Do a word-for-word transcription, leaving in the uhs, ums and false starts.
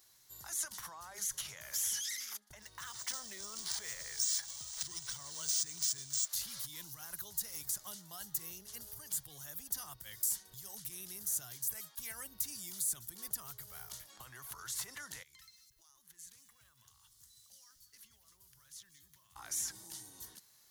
a surprise kiss, an afternoon fizz. From Carla Singson's cheeky and radical takes on mundane and principle-heavy topics, you'll gain insights that guarantee you something to talk about on your first Tinder date, while visiting grandma, or if you want to impress your new boss.